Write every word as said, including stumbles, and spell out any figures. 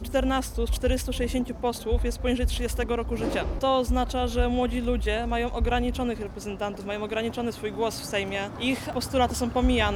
czternastu z czterystu sześćdziesięciu posłów jest poniżej trzydziestego roku życia. To oznacza, że młodzi ludzie mają ograniczonych reprezentantów, mają ograniczony swój głos w Sejmie. Ich postulaty są pomijane.